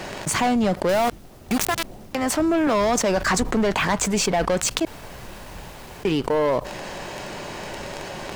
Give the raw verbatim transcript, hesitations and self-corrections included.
사연이었고요. 육삼에는 선물로 저희가 가족분들 다 같이 드시라고 치킨 드리고